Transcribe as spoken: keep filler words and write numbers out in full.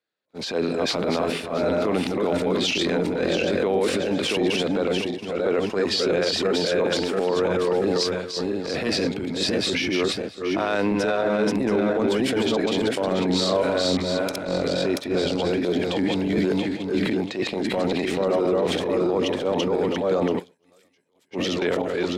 and said, I've had enough, and I'm going into the golf industry, and uh, the golf industry is in a better, a better place, uh, certainly Scotland, for, uh, for his, uh, his input, that's for sure. And, um, you know, once we finished up James Barnes, um, uh, as I say, two thousand one, two thousand two, you knew you couldn't take James Barnes any further. There was a lot of development that would be done. Which is there.